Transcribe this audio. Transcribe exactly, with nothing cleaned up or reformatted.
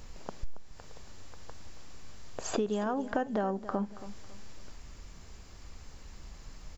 сериал гадалка